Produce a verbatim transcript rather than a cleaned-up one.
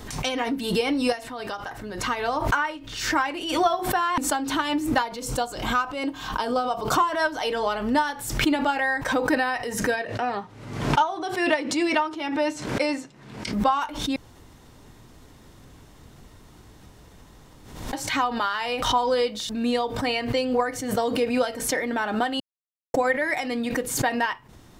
and I'm vegan. You guys probably got that from the title. I try to eat low fat. Sometimes that just doesn't happen. I love avocados. I eat a lot of nuts, peanut butter, coconut is good. Uh. All of the food I do eat on campus is bought here. Just how my college meal plan thing works is they'll give you like a certain amount of money, quarter, and then you could spend that